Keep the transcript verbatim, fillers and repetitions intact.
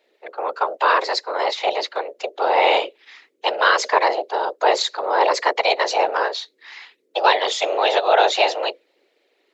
como comparsas, como desfiles con tipo de, de máscaras y todo, pues como de las Catrinas y demás. Igual no estoy muy seguro si es muy